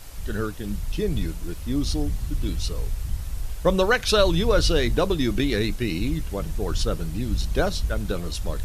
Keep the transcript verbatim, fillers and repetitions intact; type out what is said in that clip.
and her continued refusal to do so. From the Rexel U S A W B A P twenty-four seven News Desk, I'm Dennis Martin.